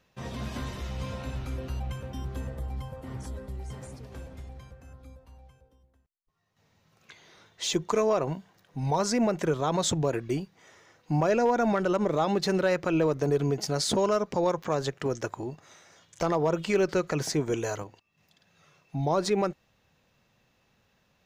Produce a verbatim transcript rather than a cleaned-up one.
శుక్రవారం మాజీ మంత్రి రామసుబ్బారెడ్డి మైలవరం మండలం రామచంద్రాయపల్లె వద్ద నిర్మించిన సోలార్ పవర్ ప్రాజెక్టు వద్దకు తన వర్గీయులతో కలిసి వెళ్లారు. మాజీ మంత్రి